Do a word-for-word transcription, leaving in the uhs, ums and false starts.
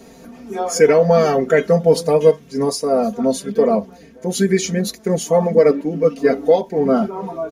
será uma, um cartão postal de nossa, do nosso litoral. Então são investimentos que transformam Guaratuba, que acoplam na,